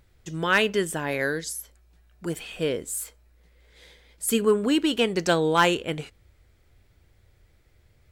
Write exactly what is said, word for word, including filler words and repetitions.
my desires with His. See, when we begin to delight in